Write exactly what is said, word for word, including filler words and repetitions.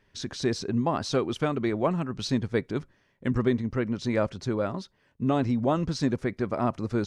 success in mice. So it was found to be one hundred percent effective in preventing pregnancy after two hours, ninety-one percent effective after the first